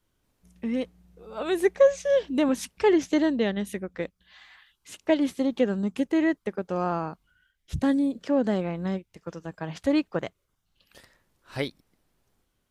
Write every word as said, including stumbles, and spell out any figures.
え、うわ難しい。でもしっかりしてるんだよね、すごく。しっかりしてるけど抜けてるってことは、下に兄弟がいないってことだから一人っ子で。はい。